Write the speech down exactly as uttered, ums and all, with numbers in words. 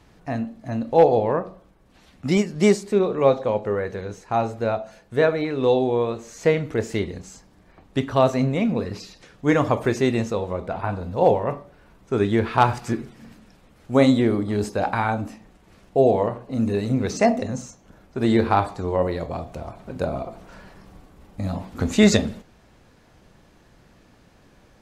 and, and or these, these two logical operators has the very low same precedence, because in English we don't have precedence over the and and or, so that you have to, when you use the and or in the English sentence, so that you have to worry about the, the you know, confusion.